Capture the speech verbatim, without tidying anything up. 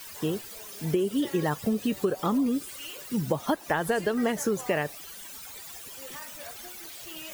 के देही इलाकों की पुरअमनी बहुत ताज़ा दम महसूस कराती।